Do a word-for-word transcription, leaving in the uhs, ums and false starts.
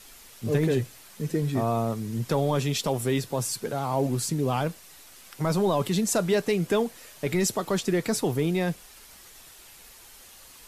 Entende? Ok, entendi. Uh, então a gente talvez possa esperar algo similar. Mas vamos lá, o que a gente sabia até então é que nesse pacote teria Castlevania,